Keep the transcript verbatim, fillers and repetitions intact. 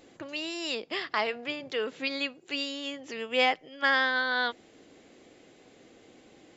Me, I've been to Philippines, Vietnam.